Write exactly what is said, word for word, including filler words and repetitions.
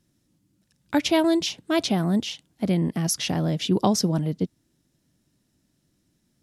Our challenge, my challenge. I didn't ask Shyla if she also wanted to